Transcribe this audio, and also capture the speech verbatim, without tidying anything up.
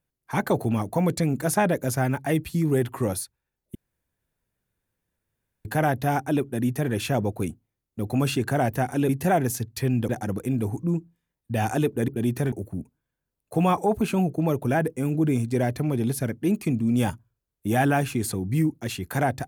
Haka kuma, Kwamitin Ƙasa da Ƙasa na I P Red Cross shekara ta alif ɗari tara da sha bakwai da kuma shekara ta alif ɗari tara da sittin da arba'in da hudu da alif ɗari tara da uku. Kuma ofishin Hukumar Kula da ‘Yan Gudun Hijira ta Majalisar Ɗinkin Duniya ya lashe sau biyu a shekara ta